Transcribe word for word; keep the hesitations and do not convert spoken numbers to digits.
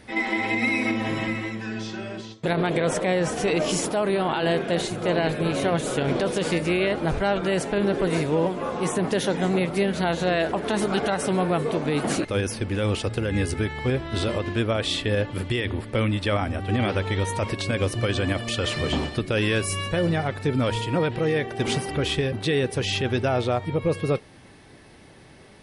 Brama Grodzka jest historią, ale też i teraźniejszością. I to, co się dzieje, naprawdę jest pełne podziwu. Jestem też ogromnie wdzięczna, że od czasu do czasu mogłam tu być. To jest jubileusz o tyle niezwykły, że odbywa się w biegu, w pełni działania. Tu nie ma takiego statycznego spojrzenia w przeszłość. Tutaj jest pełnia aktywności, nowe projekty, wszystko się dzieje, coś się wydarza i po prostu za